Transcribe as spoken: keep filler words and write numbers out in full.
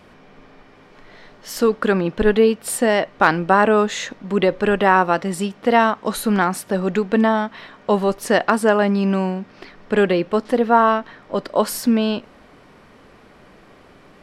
Soukromý prodejce pan Baroš bude prodávat zítra osmnáctého dubna ovoce a zeleninu. Prodej potrvá od osmi